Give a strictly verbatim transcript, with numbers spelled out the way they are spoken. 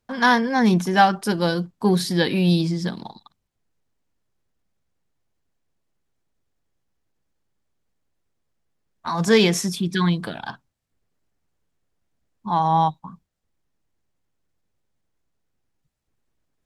那那你知道这个故事的寓意是什么吗？哦，这也是其中一个啦。哦，